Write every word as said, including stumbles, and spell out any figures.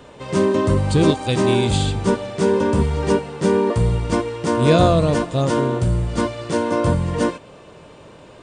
تلقنيش يا رب قانون